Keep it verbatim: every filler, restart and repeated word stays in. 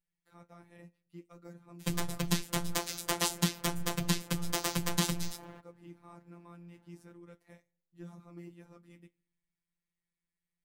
खाता है कि अगर हम कभी हार न मानने की जरूरत है। यह हमें यह भी दिख